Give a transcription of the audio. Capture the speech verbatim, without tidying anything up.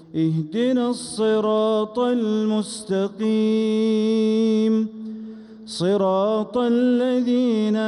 اهدنا الصراط المستقيم صراط الذين